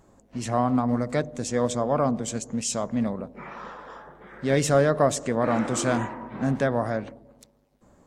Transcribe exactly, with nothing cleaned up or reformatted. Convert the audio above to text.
Isa, anna mulle kätte see osa varandusest, mis saab minule. Ja isa jagaski varanduse nende vahel.